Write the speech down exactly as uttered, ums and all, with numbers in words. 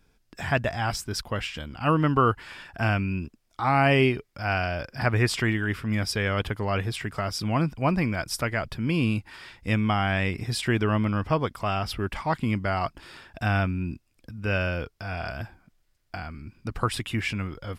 had to ask this question. I remember um, I uh, have a history degree from U S A O. I took a lot of history classes. And one, one thing that stuck out to me in my History of the Roman Republic class, we were talking about um, the uh, um, the persecution of, of